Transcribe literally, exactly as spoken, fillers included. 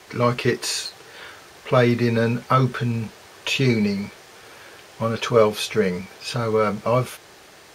like it's played in an open tuning on a twelve string. So um, I've